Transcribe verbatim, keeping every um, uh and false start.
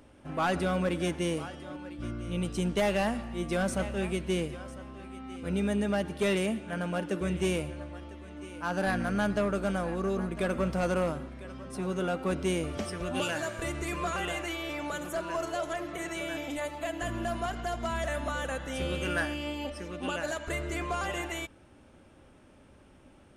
ಬಾಳ್ ಜೀವ ಮರಿಗೈತಿ. ನಿನ್ನ ಚಿಂತ್ಯಾಗ ಈ ಜೀವ ಸತ್ತು ಹೋಗೈತಿ. ಮನಿ ಮಂದಿ ಮಾತು ಕೇಳಿ ನನ್ನ ಮರ್ತು ಕುಂತಿ. ಆದ್ರ ನನ್ನಂತ ಹುಡುಗನ ಊರು ಊರು ಹುಡುಕಾಡ್ಕೊಂತ ಹೋದ್ರು ಸಿಗುದಿಲ್ಲ ಕೋತಿ, ಸಿಗುದಿಲ್ಲ. ಪ್ರೀತಿ ಮಾಡಿದಿ ಮನಸ ಮುರ್ದ ಹೊಂಟಿದಿ, ಹೆಂಗ ನನ್ನ ಮರ್ತ ಬಾಳೆ ಮಾಡತಿ. ಸಿಗುದಿಲ್ಲ, ಸಿಗುದಿಲ್ಲ. ಪ್ರೀತಿ ಮಾಡಿದಿ